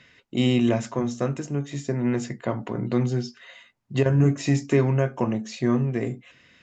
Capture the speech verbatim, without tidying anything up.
y las constantes no existen en ese campo. Entonces ya no existe una conexión de